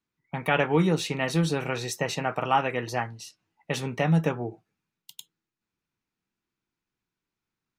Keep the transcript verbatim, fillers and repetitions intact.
Encara avui els xinesos es resisteixen a parlar d'aquells anys, és un tema tabú.